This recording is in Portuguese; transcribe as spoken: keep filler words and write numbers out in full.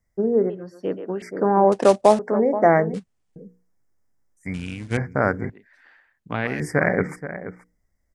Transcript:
e você busca uma outra oportunidade. Sim, verdade. Mas é,